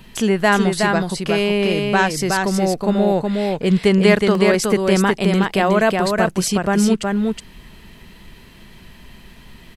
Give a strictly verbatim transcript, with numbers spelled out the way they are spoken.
le damos, le damos y bajo, y bajo qué bases, bases cómo, cómo, cómo entender, entender todo este todo tema, este en el que ahora, pues, participan, participan mucho. mucho.